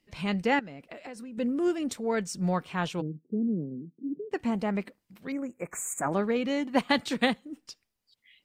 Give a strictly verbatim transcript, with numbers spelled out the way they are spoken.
pandemic, as we've been moving towards more casual, generally, do you think the pandemic really accelerated that trend?